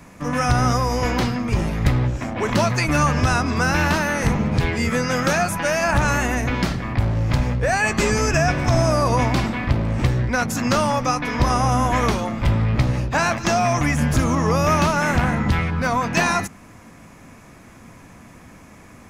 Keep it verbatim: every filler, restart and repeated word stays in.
Around me, with one thing on my mind, leaving the rest behind. And it's beautiful not to know about tomorrow. Have no reason to run. No doubt.